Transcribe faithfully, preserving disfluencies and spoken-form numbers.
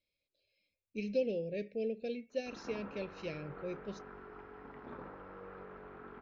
Il dolore può localizzarsi anche al fianco e posteriormente